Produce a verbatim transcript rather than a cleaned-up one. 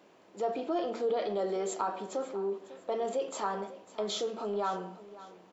The people included in the list are Peter Fu, Benedict Tan, and Soon Peng Yam.